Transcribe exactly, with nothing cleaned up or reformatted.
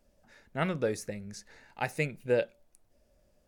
None of those things. I think that